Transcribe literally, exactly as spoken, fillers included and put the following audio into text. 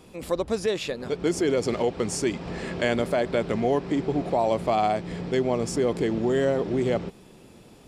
For the position. They see it as an open seat, and the fact that the more people who qualify, they want to see, okay, where we have